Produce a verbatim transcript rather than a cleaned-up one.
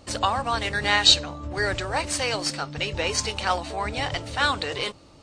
It's Arbonne International. We're a direct sales company based in California and founded in